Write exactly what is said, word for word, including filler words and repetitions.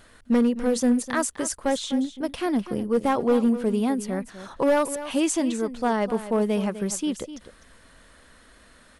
Many persons ask this question mechanically without waiting for the answer, or else hasten to reply before they have received it.